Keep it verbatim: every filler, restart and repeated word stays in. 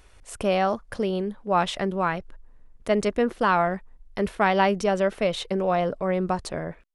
Scale, clean, wash, and wipe. Then dip in flour and fry like the other fish in oil or in butter.